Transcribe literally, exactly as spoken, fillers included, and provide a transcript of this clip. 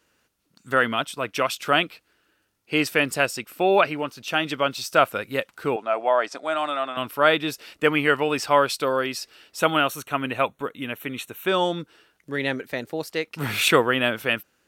very much. Like Josh Trank, here's Fantastic Four. He wants to change a bunch of stuff. Like, yep, cool, no worries. It went on and on and on for ages. Then we hear of all these horror stories. Someone else is coming to help, you know, finish the film. Rename it Fan Four Stick. Sure, rename it Fan